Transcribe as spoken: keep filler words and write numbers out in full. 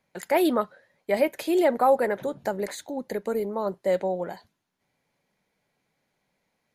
käima ja hetk hiljem kaugeneb tuttav Lex Scooteri põrin maantee poole.